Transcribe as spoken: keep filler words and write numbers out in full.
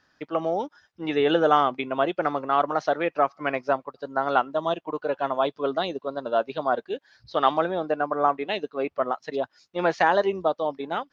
டிப்ளமோவும் இதை எழுதலாம் அப்படின்ற மாதிரி இப்போ நமக்கு நார்மலாக சர்வே டிராஃப்ட்மேன் எக்ஸாம் கொடுத்துருந்தாங்கல்ல அந்த மாதிரி கொடுக்கறதுக்கான வாய்ப்புகள் தான் இதுக்கு வந்து அது அதிகமாக இருக்குது. ஸோ நம்மளுமே வந்து என்ன பண்ணலாம் அப்படின்னா இதுக்கு வெயிட் பண்ணலாம். சரியா? நம்ம சேலரின்னு பார்த்தோம் அப்படின்னா